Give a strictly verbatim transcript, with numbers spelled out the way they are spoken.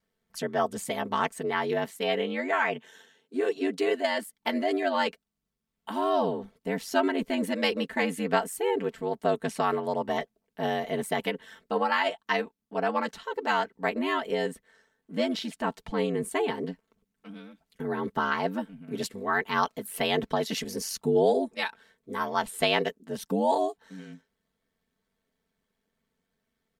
or built a sandbox and now you have sand in your yard. You you do this and then you're like, oh, there's so many things that make me crazy about sand, which we'll focus on a little bit uh, in a second. But what I, I what I want to talk about right now is then she stopped playing in sand mm-hmm. around five. Mm-hmm. We just weren't out at sand places. She was in school. Yeah. Not a lot of sand at the school. Mm-hmm.